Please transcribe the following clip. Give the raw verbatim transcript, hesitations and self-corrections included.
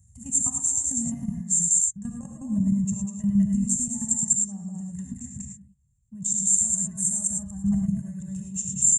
To these austere manners, the Roman women enjoyed an enthusiastic love of their country, which discovered itself upon many great occasions.